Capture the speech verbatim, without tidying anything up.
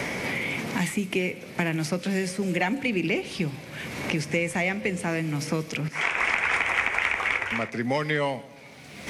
Así que para nosotros es un gran privilegio que ustedes hayan pensado en nosotros. Matrimonio